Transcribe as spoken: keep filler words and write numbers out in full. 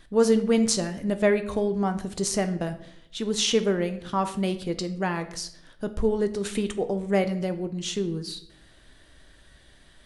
It was in winter, in the very cold month of December. She was shivering, half naked, in rags. Her poor little feet were all red in their wooden shoes.